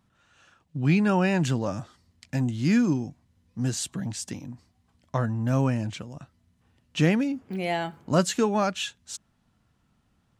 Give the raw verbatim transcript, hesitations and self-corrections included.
We know Angela, and you, Miss Springsteen, are no Angela. Jamie? Yeah. Let's go watch